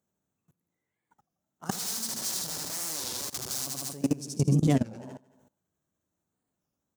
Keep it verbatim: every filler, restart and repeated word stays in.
I things in general.